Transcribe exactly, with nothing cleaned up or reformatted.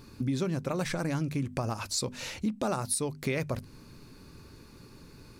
bisogna tralasciare anche il palazzo. Il palazzo, che è particolare